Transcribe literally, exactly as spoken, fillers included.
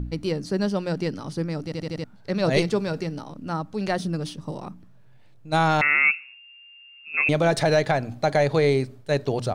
没电，所以那时候没有电脑，所以没有电电电，哎，没有电就没有电脑，那不应该是那个时候啊。那你要不要来猜猜看，大概会在多早？